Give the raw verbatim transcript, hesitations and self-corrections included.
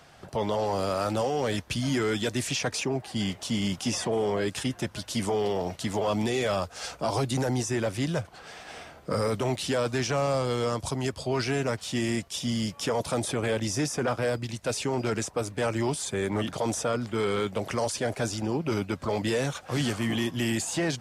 pendant un an, et puis il euh, y a des fiches actions qui qui qui sont écrites et puis qui vont qui vont amener à, à redynamiser la ville. Euh, donc il y a déjà euh, un premier projet là qui est qui qui est en train de se réaliser, c'est la réhabilitation de l'espace Berlioz, c'est notre oui. grande salle de donc l'ancien casino de, de Plombières. Oui, il y avait eu les, les sièges